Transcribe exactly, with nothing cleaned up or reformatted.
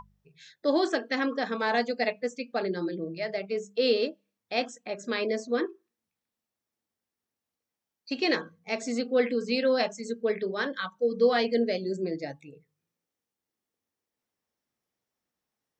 तो हो सकता है हम हमारा जो कैरेक्टरिस्टिक पॉलिनोमियल हो गया that is a x x minus one, ठीक है ना, x is equal to zero, x is equal to one, आपको दो आइगन वैल्यूज मिल जाती है।